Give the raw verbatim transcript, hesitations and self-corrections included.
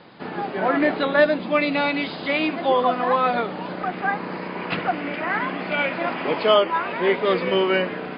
Ordinance eleven twenty-nine is shameful on Oahu. Watch out, vehicles moving.